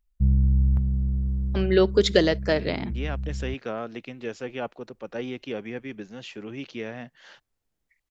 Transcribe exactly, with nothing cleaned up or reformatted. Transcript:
हम लोग कुछ गलत कर रहे हैं। ये आपने सही कहा, लेकिन जैसा कि आपको तो पता ही है कि अभी अभी बिजनेस शुरू ही किया है।